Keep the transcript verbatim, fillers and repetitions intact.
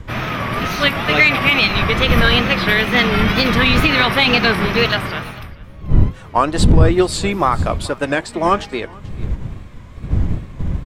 It's like the Grand Canyon. You could take a million pictures, and until you see the real thing, it doesn't do it justice. On display, you'll see mock-ups of the next launch vehicle.